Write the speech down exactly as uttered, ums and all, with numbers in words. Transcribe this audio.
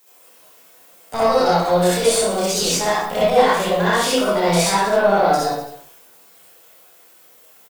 Poco dopo lo stesso musicista prenderà a firmarsi con Alessandro La Rosa.